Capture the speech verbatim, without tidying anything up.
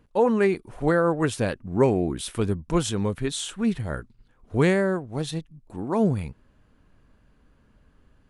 Only where was that rose for the bosom of his sweetheart? Where was it growing?